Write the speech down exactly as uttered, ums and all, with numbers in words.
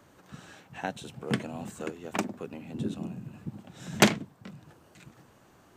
Hatch is broken off though, you have to put new hinges on it.